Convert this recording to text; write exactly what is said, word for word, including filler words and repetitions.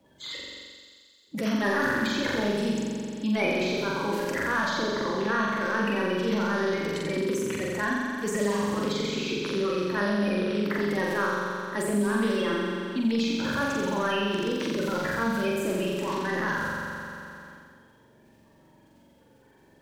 והמלאך המשיך להגיד, הנה יש רק רופאך אשר קראולה כרגע מגיע הרע ללדת בן בזקנתה, וזה לחודש השישי כי לא יקל מאלוהים כל דבר. אז אמרה מרים, אם משפחת יבוראי לי כי דברך ועצם איתה המלאך.